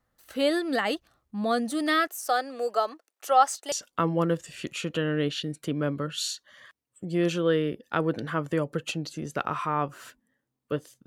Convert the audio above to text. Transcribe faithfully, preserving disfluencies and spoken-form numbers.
फिल्मलाई Manjunath Shanmugam ट्रस्टले I'm one of the Future Generations team members. Usually I wouldn't have the opportunities that I have with